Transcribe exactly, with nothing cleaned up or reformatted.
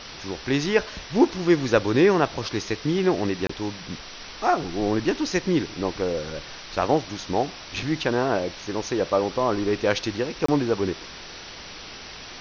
toujours plaisir. Vous pouvez vous abonner, on approche les sept mille, on est bientôt... Ah, on est bientôt sept mille, donc euh, ça avance doucement. J'ai vu qu'il y en a un euh, qui s'est lancé il n'y a pas longtemps, lui il a été acheté directement des abonnés.